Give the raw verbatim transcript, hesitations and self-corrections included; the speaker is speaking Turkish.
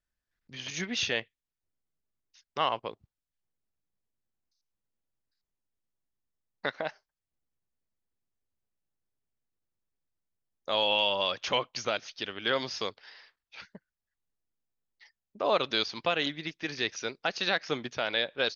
Üzücü bir şey. Ne yapalım? Oo, çok güzel fikir biliyor musun? Doğru diyorsun. Parayı biriktireceksin. Açacaksın bir tane